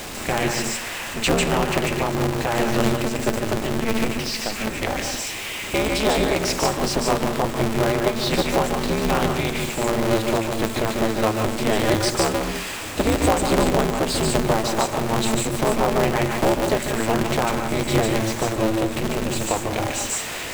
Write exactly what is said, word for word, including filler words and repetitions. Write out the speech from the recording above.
Guys, geometry problem guys like is in beauty discoveries. A G I X corpus of our company variable zero point three nine eight four was one of the cameras of the G I X corpus. three point zero one percent the price of the most useful, and I hope that the one time A G I X corpus will continue this problem, guys.